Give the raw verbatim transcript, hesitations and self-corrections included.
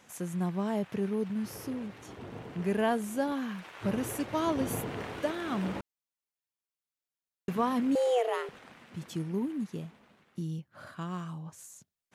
сознавая природную суть. Гроза просыпалась там. Два мира — Пятилунье и хаос.